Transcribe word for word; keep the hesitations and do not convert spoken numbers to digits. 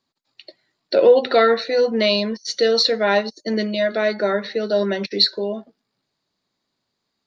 The old Garfield name still survives in the nearby Garfield Elementary School.